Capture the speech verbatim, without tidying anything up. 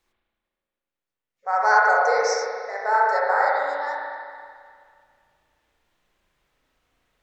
Maar waar dat is en waar het erbij wiene,